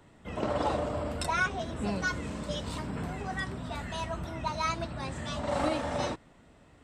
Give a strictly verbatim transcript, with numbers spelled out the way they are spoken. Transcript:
Dahil sa hmm. tablet, nagkukuram siya, pero ginagamit ko as kahit